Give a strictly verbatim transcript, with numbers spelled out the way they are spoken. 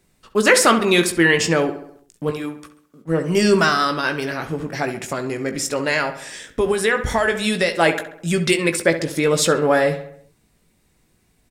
Was there something you experienced, you know, when you were a new mom? I mean, how, how do you define new? Maybe still now. But was there a part of you that, like, you didn't expect to feel a certain way?